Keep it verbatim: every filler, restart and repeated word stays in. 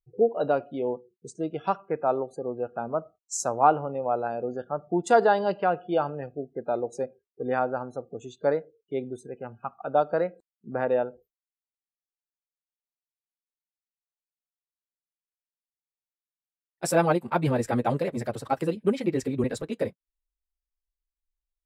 हुकूक अदा किए हो, इसलिए कि हक़ के ताल्लुक़ से रोज़े क़यामत सवाल होने वाला है, रोज़े क़यामत पूछा जाएगा क्या किया हमने हुकूक के ताल्लुक़ से। तो लिहाजा हम सब कोशिश करें कि एक दूसरे के हम हक़ अदा करें। बहरहाल अस्सलाम वालेकुम। आप भी हमारे इस काम में ताउन करें अपनी ज़कात और सदक़ात के ज़रिए। डोनेशन डिटेल्स के लिए डोनेट पर क्लिक करें।